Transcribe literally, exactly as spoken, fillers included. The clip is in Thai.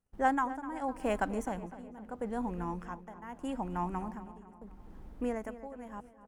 แล้วน้องจะไม่โอเคกับนิสัยของพี่มันก็เป็นเรื่องของน้องครับแต่หน้าที่ของน้องน้องต้องทำให้ดีที่สุดมีอะไรจะพูดไหมครับ